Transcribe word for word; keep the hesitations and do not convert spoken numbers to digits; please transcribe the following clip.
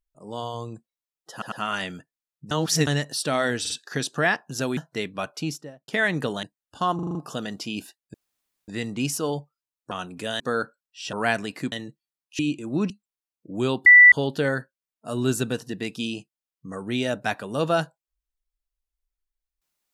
a long time. It stars Chris Pratt, Zoe, Dave Bautista, Karen Gillan, Pom Clementif, Vin Diesel, Ron Gunper, Bradley Cooper, Chi Iwuji, Will Poulter, Elizabeth Debicki, Maria Bakalova,